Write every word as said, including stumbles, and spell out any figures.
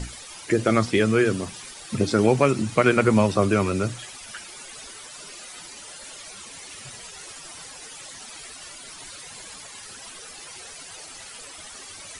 qué están haciendo y demás. El segundo, ¿cuál, cuál es la que más usan últimamente?